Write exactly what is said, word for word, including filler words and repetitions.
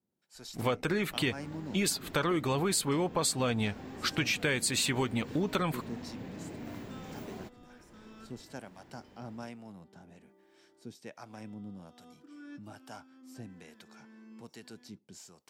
В отрывке из второй главы своего послания, что читается сегодня утром, в